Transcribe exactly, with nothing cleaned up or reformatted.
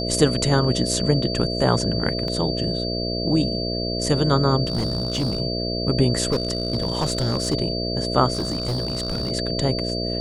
Instead of a town which had surrendered to a thousand American soldiers, we, seven unarmed men and Jimmy, were being swept into a hostile city as fast as the enemy's ponies could take us there.